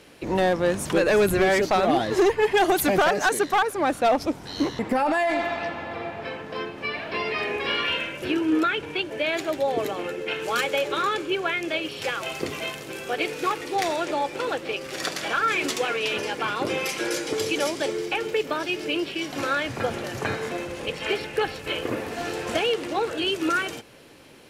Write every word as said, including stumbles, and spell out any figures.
Nervous, but it was very fun. I was surprised. I surprised myself. You coming? You might think there's a war on. Why they argue and they shout. But it's not wars or politics that I'm worrying about. You know that everybody pinches my butter. It's disgusting. They won't leave my